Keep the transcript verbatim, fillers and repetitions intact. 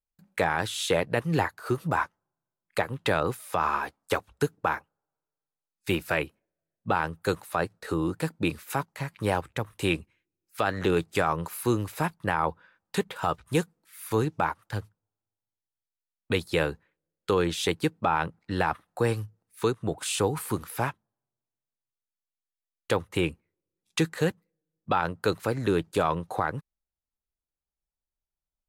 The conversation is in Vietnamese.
cả sẽ đánh lạc hướng bạn, cản trở và chọc tức bạn. Vì vậy, bạn cần phải thử các biện pháp khác nhau trong thiền và lựa chọn phương pháp nào thích hợp nhất với bản thân. Bây giờ, tôi sẽ giúp bạn làm quen với một số phương pháp. Trong thiền, trước hết, bạn cần phải lựa chọn khoảng